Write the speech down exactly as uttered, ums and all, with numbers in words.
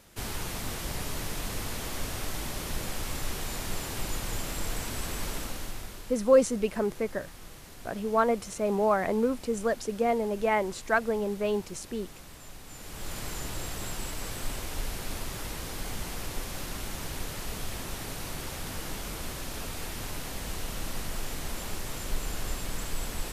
His voice had become thicker, but he wanted to say more and moved his lips again and again, struggling in vain to speak.